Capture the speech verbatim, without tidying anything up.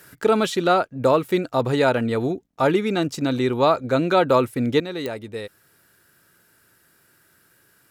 Vikramshila dolphin ಅಭಯಾರಣ್ಯವು ಅಳಿವಿನಂಚಿನಲ್ಲಿರುವ Ganga ಡಾಲ್ಫಿನ್ಗೆ ನೆಲೆಯಾಗಿದೆ.